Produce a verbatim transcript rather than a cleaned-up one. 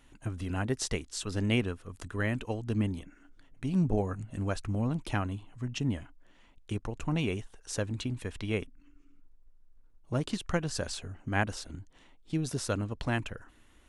of the United States, was a native of the Grand Old Dominion, being born in Westmoreland County, Virginia, April twenty-eighth, seventeen fifty-eight. Like his predecessor, Madison, he was the son of a planter.